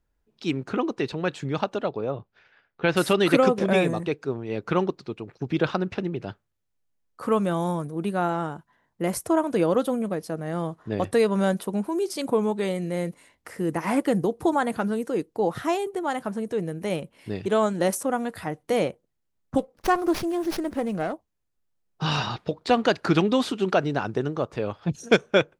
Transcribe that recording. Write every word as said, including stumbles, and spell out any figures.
느낌 그런 것들이 정말 중요하더라고요. 그래서 저는 이제 그 그러, 분위기에 예. 맞게끔 예, 그런 것도 좀 구비를 하는 편입니다. 그러면 우리가 레스토랑도 여러 종류가 있잖아요. 네. 어떻게 보면 조금 후미진 골목에 있는 그 낡은 노포만의 감성이 또 있고 하이엔드만의 감성이 또 있는데 네. 이런 레스토랑을 갈 때 복장도 신경 쓰시는 편인가요? 아, 복장까지 그 정도 수준까지는 안 되는 것 같아요.